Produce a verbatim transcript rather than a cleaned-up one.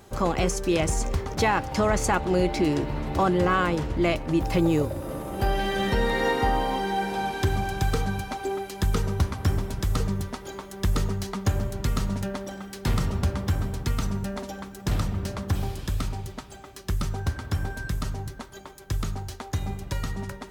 ของ เอส บี เอส จากโทรศัพท์มือถือออนไลน์และวิทยุ